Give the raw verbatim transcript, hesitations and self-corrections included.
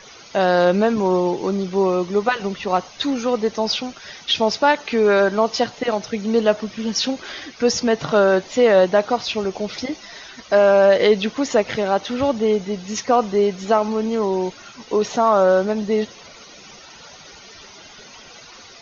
euh, même au, au niveau global, donc il y aura toujours des tensions. Je pense pas que euh, l'entièreté entre guillemets de la population peut se mettre euh, tu sais, euh, d'accord sur le conflit. Euh, et du coup, ça créera toujours des, des discordes, des disharmonies au, au sein euh, même des